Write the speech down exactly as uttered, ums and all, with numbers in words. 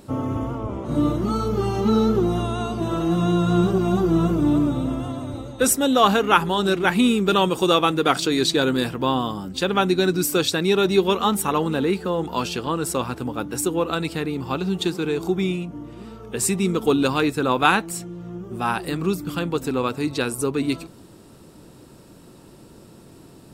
بسم الله الرحمن الرحیم. به نام خداوند بخشایشگر مهربان. شنوندگان دوست داشتنی رادیو قرآن، سلام علیکم. عاشقان ساحت مقدس قرآن کریم، حالتون چطوره؟ خوبین؟ رسیدیم به قله های تلاوت و امروز میخوایم با تلاوت های جذاب یک